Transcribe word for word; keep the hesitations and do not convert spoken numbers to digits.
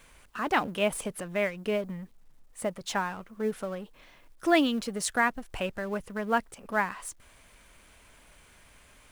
"I don't guess hit's a very good un," said the child, ruefully, clinging to the scrap of paper with a reluctant grasp.